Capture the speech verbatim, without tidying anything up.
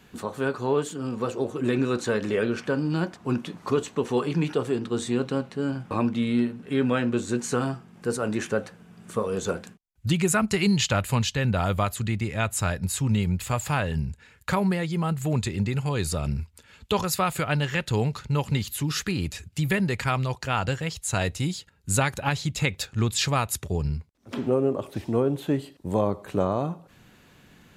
Fachwerkhaus, was auch längere Zeit leer gestanden hat. Und kurz bevor ich mich dafür interessiert hatte, haben die ehemaligen Besitzer das an die Stadt veräußert. Die gesamte Innenstadt von Stendal war zu D D R-Zeiten zunehmend verfallen. Kaum mehr jemand wohnte in den Häusern. Doch es war für eine Rettung noch nicht zu spät. Die Wende kam noch gerade rechtzeitig, sagt Architekt Lutz Schwarzbrunn. neunundachtzig, neunzig war klar,